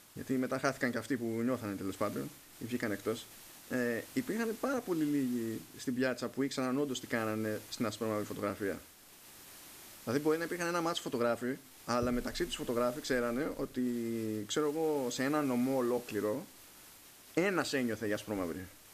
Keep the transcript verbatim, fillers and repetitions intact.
γιατί μετά χάθηκαν και αυτοί που νιώθανε τέλος πάντων ή βγήκαν εκτός. Ε, υπήρχαν πάρα πολύ λίγοι στην πιάτσα που ήξεραν όντως τι κάνανε στην ασπρόμαυρη φωτογραφία. Δηλαδή μπορεί να υπήρχαν ένα μάτσο φωτογράφοι, αλλά μεταξύ τους φωτογράφοι ξέρανε ότι, ξέρω εγώ, σε ένα νομό ολόκληρο ένας ένιωθε για ασπρόμαυρη.